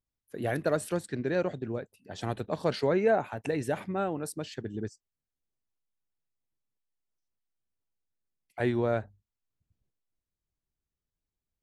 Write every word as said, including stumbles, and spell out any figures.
يعني انت لو عايز تروح اسكندريه روح دلوقتي، عشان هتتاخر شويه هتلاقي زحمه وناس ماشيه باللبس. ايوه.